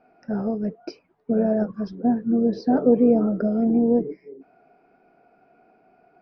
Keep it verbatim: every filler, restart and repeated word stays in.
aho bati “Urarakazwa n'ubusa uriya mugabo ni we